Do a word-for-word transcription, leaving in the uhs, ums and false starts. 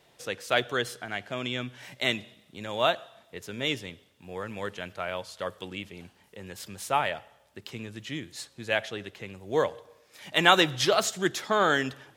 like Cyprus and Iconium. And you know what? It's amazing. More and more Gentiles start believing in this Messiah, the King of the Jews, who's actually the King of the world. And now they've just returned